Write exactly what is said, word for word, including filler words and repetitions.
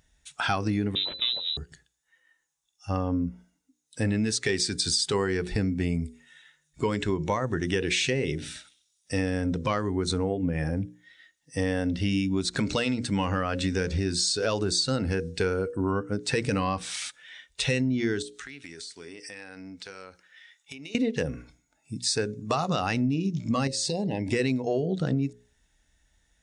how the universe works. Um, and in this case, it's a story of him being going to a barber to get a shave. And the barber was an old man. And he was complaining to Maharaji that his eldest son had uh, r- taken off ten years previously, and uh, he needed him. He said, Baba, I need my son. I'm getting old. I need...